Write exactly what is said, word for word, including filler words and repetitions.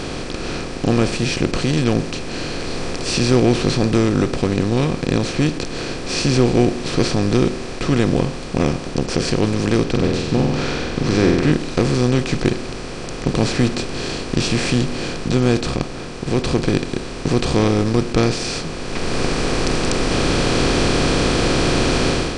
on affiche le prix, donc six euros soixante-deux le premier mois, et ensuite six euros soixante-deux tous les mois. Voilà, donc ça c'est renouvelé automatiquement, vous n'avez plus à vous en occuper. Donc ensuite, il suffit de mettre votre, votre mot de passe